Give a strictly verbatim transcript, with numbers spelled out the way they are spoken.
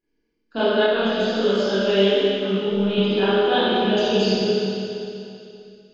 Caldrà que el gestor del servei el comuniqui d'alta i tingui la sol·licitud.